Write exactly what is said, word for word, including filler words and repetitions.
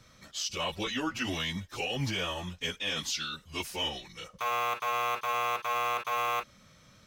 Stop what you're doing, calm down, and answer the phone.